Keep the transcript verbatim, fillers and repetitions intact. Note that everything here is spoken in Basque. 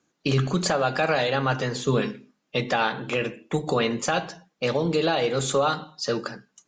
Hilkutxa bakarra eramaten zuen, eta gertukoentzat egongela erosoa zeukan.